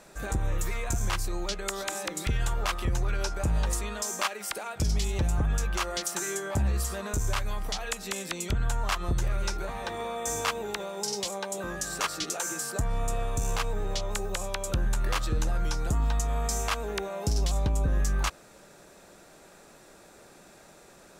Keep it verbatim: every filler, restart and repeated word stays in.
V I mix it with the rag. Me, I'm walking with a bag. See nobody stopping me. Yeah, I'ma get right to the right. Spend a bag on Prada jeans, and you know I'ma make it back. Oh, oh, oh. So she like it slow. Oh, oh. Girl, just let me know. Oh, oh.